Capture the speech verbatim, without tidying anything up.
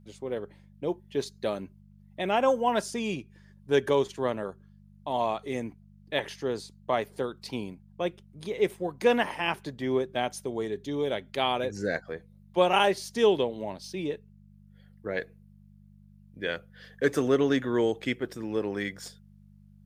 just whatever. Nope, just done. And I don't want to see the Ghost Runner uh, in extras by thirteen. Like, if we're going to have to do it, that's the way to do it. I got it. Exactly. But I still don't want to see it. Right. Yeah. It's a Little League rule. Keep it to the Little Leagues.